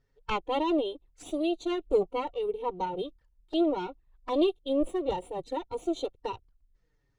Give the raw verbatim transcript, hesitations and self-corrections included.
आकाराने सुईच्या टोका एवढ्या बारीक किंवा अनेक इंच व्यासाच्या असू शकतात.